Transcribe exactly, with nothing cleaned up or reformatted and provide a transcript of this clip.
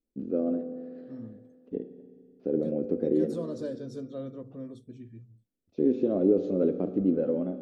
zone, Mm. che E sarebbe che, molto e che carino. zona sei, senza entrare troppo nello specifico? Sì, sì, no, io sono dalle parti di Verona,